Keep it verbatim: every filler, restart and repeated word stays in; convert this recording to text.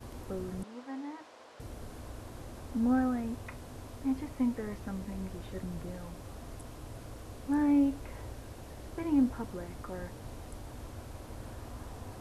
believe in it. More like, I just think there are some things you shouldn't do. Like spitting in public or